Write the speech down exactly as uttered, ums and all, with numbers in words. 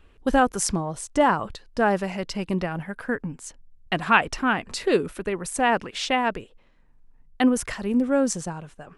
Without the smallest doubt, Diva had taken down her curtains, and high time, too, for they were sadly shabby, and was cutting the roses out of them.